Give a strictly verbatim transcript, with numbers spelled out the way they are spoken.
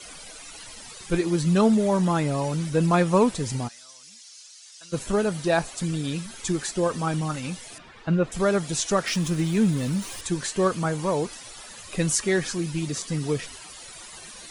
But it was no more my own than my vote is my own, and the threat of death to me to extort my money, and the threat of destruction to the Union to extort my vote, can scarcely be distinguished.